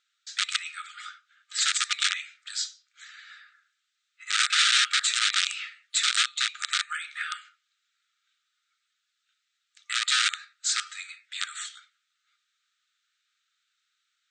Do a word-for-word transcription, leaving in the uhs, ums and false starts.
beginning of since the beginning, just it's an opportunity to look deep within right now and do something beautiful.